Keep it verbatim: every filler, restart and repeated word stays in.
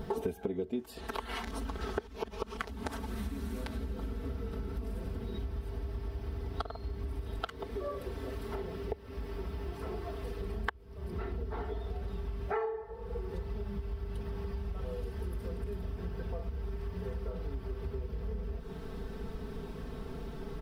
Sunteți pregătiți?